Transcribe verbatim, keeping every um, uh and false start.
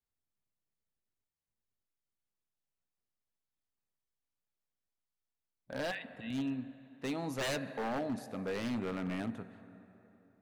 É, tem, tem uns add-ons também do Elemento.